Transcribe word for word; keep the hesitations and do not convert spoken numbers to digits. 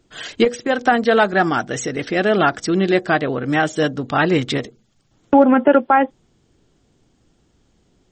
Experta Angela Grămadă se referă la acțiunile care urmează după alegeri. Următorul pas